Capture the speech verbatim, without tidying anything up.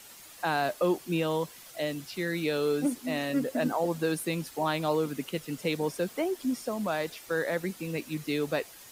uh, oatmeal and Cheerios and, and all of those things flying all over the kitchen table. So thank you so much for everything that you do. But